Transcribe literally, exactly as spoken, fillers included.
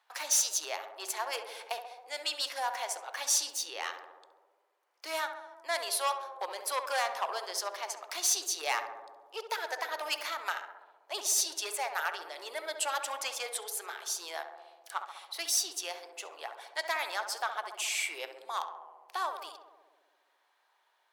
看细节啊，你才会哎，那秘密课要看什么？看细节啊。对啊，那你说我们做个案讨论的时候看什么？看细节啊，因为大的大家都会看嘛。那你细节在哪里呢？你能不能抓住这些蛛丝马迹呢？好，所以细节很重要。那当然你要知道它的全貌到底